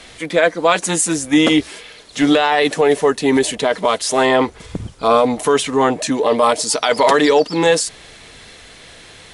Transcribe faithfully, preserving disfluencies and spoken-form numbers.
Mister Tackerbots, this is the July twenty fourteen Mister Tackerbot Slam. Um, first we're going to unbox this. I've already opened this.